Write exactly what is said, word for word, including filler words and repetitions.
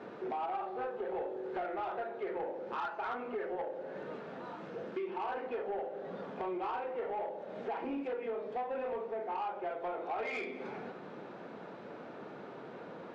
महाराष्ट्र के हो, कर्नाटक के हो, आसाम के हो, बिहार के हो, बंगाल के हो, कहीं के भी हो, सबने मुझसे कहा कि अकबर भाई